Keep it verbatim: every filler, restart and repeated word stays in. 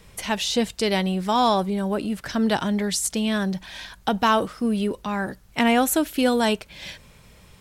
have shifted and evolved, you know, what you've come to understand about who you are. And I also feel like